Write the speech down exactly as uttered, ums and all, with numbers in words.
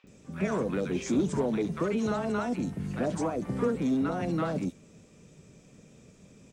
Pair of leather shoes for only thirty-nine ninety. That's right, thirty-nine ninety.